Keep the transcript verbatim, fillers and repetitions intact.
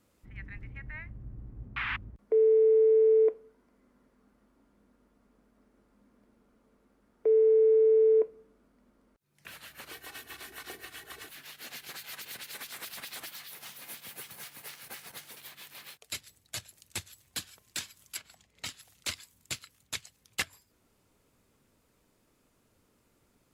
Silla treinta y siete.